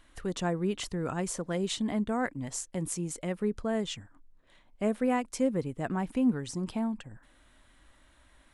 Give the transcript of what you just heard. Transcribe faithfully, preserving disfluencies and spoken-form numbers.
to which I reach through isolation and darkness and seize every pleasure, every activity that my fingers encounter.